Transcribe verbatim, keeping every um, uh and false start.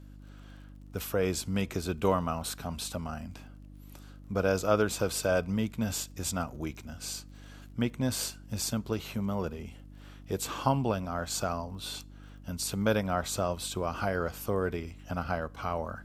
The phrase meek as a dormouse comes to mind. But as others have said, meekness is not weakness. Meekness is simply humility. It's humbling ourselves and submitting ourselves to a higher authority and a higher power.